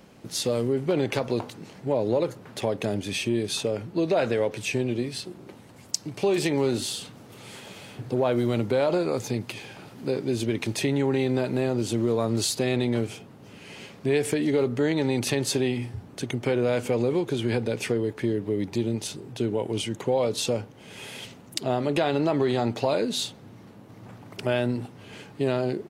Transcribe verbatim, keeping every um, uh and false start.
So we've been in a couple of, well, a lot of tight games this year, so look, they had their opportunities. Pleasing was the way we went about it. I think there's a bit of continuity in that now. There's a real understanding of the effort you've got to bring and the intensity to compete at A F L level, because we had that three-week period where we didn't do what was required. So, um, again, a number of young players and, you know,